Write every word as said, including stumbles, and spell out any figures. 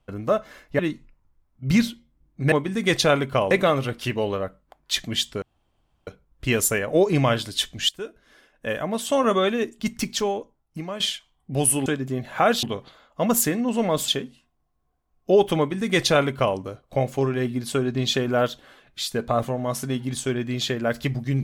Yani bir mobilde geçerli kaldı. Megane rakibi olarak çıkmıştı piyasaya. O imajla çıkmıştı. E, ama sonra böyle gittikçe o imaj bozuldu. Söylediğin her şey oldu. Ama senin o zaman şey o otomobilde geçerli kaldı. Konforuyla ilgili söylediğin şeyler, işte performansıyla ilgili söylediğin şeyler ki bugün